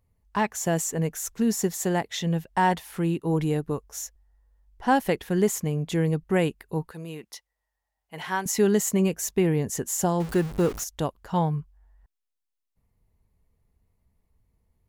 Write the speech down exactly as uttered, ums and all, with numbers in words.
Access an exclusive selection of ad-free audiobooks, perfect for listening during a break or commute. Enhance your listening experience at solve good books dot com.